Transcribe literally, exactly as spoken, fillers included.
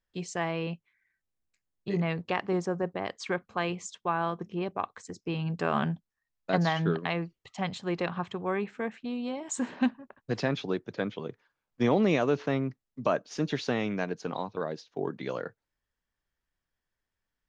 you say, you know, get those other bits replaced while the gearbox is being done. That's and then true. I potentially don't have to worry for a few years. Potentially, potentially. The only other thing, but since you're saying that it's an authorized Ford dealer,